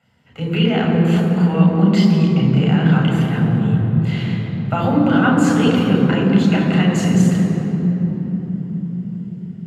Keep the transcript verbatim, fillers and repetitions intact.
Den W D R-Rundfunkchor und die N D R-Radiophilharmonie. Warum Brahms Requiem eigentlich gar keins ist?